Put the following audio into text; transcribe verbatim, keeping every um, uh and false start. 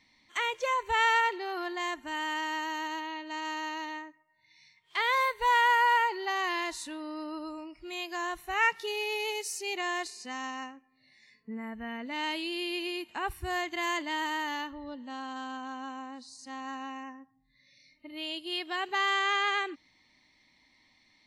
Ajavala levelek, elvállásunk, még a fák is szírassák, leveleit a földre lehullassák. Régi babám,